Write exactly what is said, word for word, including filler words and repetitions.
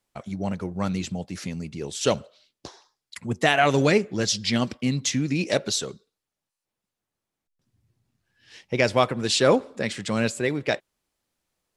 you want to go run these multifamily deals. So with that out of the way, let's jump into the episode. Hey guys, welcome to the show. Thanks for joining us today. We've got